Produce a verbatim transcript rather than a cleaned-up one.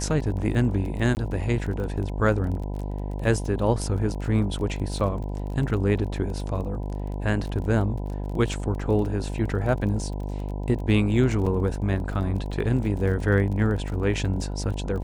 excited the envy and the hatred of his brethren, as did also his dreams which he saw, and related to his father, and to them, which foretold his future happiness, it being usual with mankind to envy their very nearest relations such their